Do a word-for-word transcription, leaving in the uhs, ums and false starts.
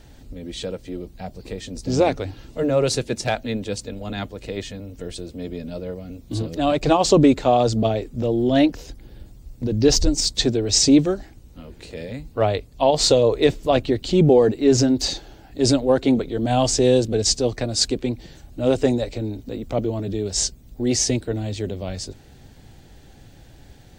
maybe shut a few applications down. Exactly. Or notice if it's happening just in one application versus maybe another one. Mm-hmm. So now, it can also be caused by the length, the distance to the receiver. Okay. Right. Also, if like your keyboard isn't isn't working, but your mouse is, but it's still kind of skipping, another thing that can that you probably want to do is resynchronize your devices.